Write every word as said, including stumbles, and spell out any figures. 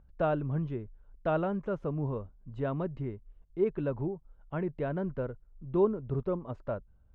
ताल म्हणजे तालांचा समूह ज्यामध्ये एक लघु आणि त्यानंतर दोन धृतम असतात.